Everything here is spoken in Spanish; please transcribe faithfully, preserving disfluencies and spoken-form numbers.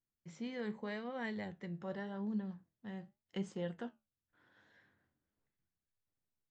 Parecido el juego a la temporada uno, eh, ¿es cierto?